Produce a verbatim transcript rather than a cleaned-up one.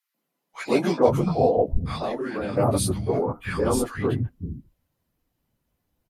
When you got the call, Ollie ran out of the store, down the street.